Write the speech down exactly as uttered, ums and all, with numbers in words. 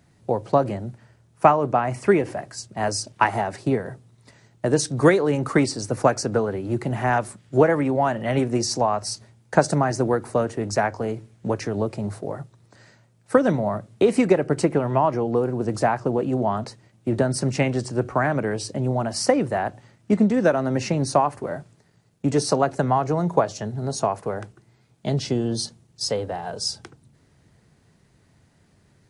or plugin, followed by three effects, as I have here. Now this greatly increases the flexibility. You can have whatever you want in any of these slots, customize the workflow to exactly what you're looking for. Furthermore, if you get a particular module loaded with exactly what you want, you've done some changes to the parameters, and you want to save that, you can do that on the machine software. You just select the module in question in the software and choose Save As.